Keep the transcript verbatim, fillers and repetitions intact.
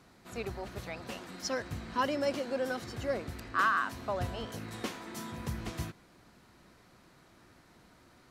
suitable for drinking. So, how do you make it good enough to drink? Ah, follow me.